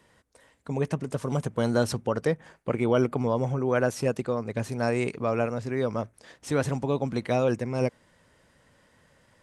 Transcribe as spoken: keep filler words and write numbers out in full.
Como que estas plataformas te pueden dar soporte, porque igual como vamos a un lugar asiático donde casi nadie va a hablar nuestro idioma, sí va a ser un poco complicado el tema de la